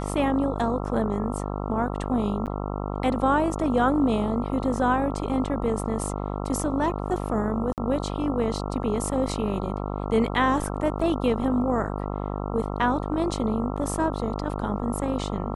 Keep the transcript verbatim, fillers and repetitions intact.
Samuel L. Clemens, Mark Twain, advised a young man who desired to enter business to select the firm with which he wished to be associated, then ask that they give him work, without mentioning the subject of compensation.